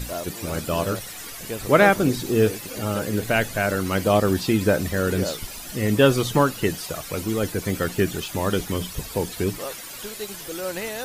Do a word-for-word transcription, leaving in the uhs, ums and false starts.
uh, to my daughter. What happens if, uh, in the fact pattern, my daughter receives that inheritance and does the smart kid stuff? Like we like to think our kids are smart, as most folks do. Well, two things to learn here.